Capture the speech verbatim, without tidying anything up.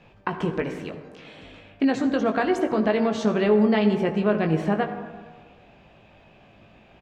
¿A qué precio? En Asuntos Locales te contaremos sobre una iniciativa organizada